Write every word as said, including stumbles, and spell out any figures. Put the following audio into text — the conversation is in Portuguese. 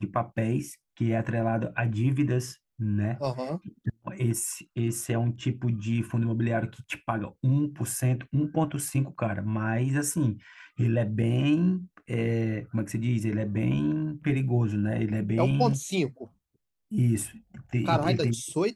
de papéis que é atrelado a dívidas, né? Aham. Esse, esse é um tipo de fundo imobiliário que te paga um por cento, um vírgula cinco, cara, mas assim, ele é bem, é, como é que se diz? Ele é bem perigoso, né? Ele é É um ponto bem, cinco. isso, e tem, e Cara, vai tem, dar tem- dezoito